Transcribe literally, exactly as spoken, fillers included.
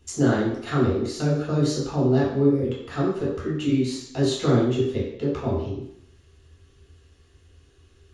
its name coming so close upon that word, comfort produced a strange effect upon him.